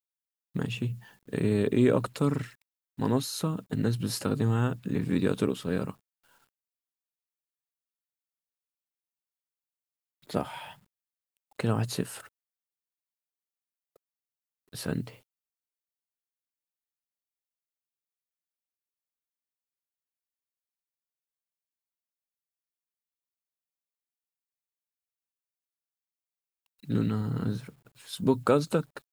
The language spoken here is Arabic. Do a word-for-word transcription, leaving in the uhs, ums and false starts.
ماشي. ايه إيه اكتر منصة الناس بتستخدمها للفيديوهات القصيرة؟ صح. كده واحد صفر. اسألني. لونها ازرق، فيسبوك قصدك؟